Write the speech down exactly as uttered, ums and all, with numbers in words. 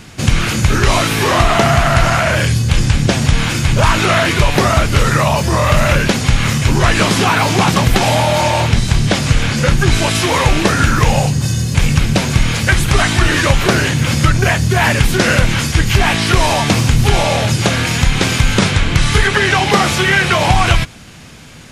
There can be no mercy in the heart of